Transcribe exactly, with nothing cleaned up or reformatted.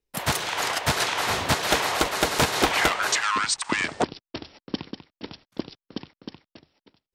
Counter-terrorists win.